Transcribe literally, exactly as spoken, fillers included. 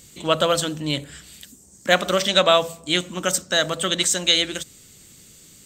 वातावरण से नहीं है। पर्याप्त रोशनी का भाव ये उत्पन्न कर सकता है। बच्चों की दिक्कत संख्या ये भी कर